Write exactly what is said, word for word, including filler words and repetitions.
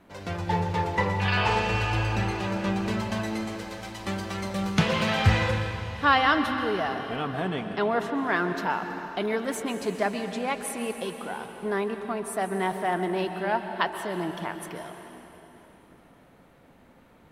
Hi, I'm Julia. And I'm Henning. And we're from Round Top. And you're listening to W G X C Acra, ninety point seven F M in Acra, Hudson, and Catskill.